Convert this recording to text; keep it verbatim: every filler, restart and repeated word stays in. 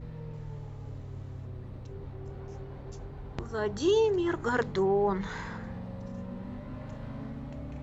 Владимир Гордон.